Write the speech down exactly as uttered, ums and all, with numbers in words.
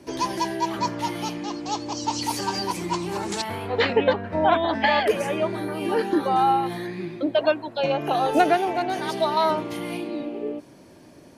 Ayoko, grabe, ayoko naman ba? Ang tagal ko kaya sa ano. Na ganun-ganun ako ah.